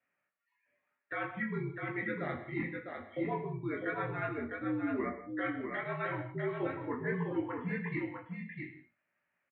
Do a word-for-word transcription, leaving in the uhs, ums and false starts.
การที่มึงการเอกสารผิดเอกสารเพราะว่ามึงเบื่อการทำงานเบื่อการทำงานเหรอการการทำงานของกูส่งผลให้มึงลงวันที่ผิดลงวันที่ผิด